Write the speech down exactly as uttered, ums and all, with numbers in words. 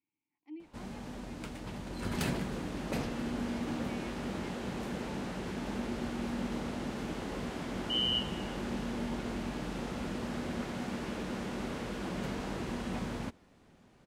And the